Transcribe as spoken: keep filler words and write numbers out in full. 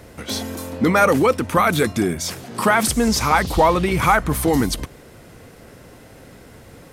No matter what the project is, Craftsman's high-quality, high-performance